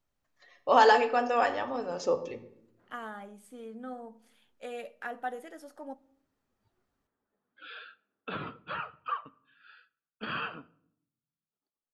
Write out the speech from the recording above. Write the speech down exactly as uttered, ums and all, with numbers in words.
Ojalá que cuando vayamos nos sople. Ay, sí, no. Eh, al parecer eso es como